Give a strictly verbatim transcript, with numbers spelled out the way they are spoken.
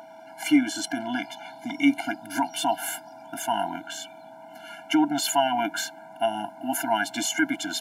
fuse has been lit, the E-clip drops off the fireworks. Jordan's Fireworks are authorised distributors